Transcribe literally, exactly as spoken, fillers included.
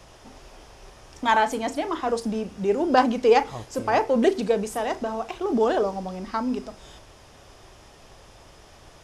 narasinya sendiri harus di, dirubah gitu ya, okay. supaya publik juga bisa lihat bahwa eh lu boleh loh ngomongin H A M gitu.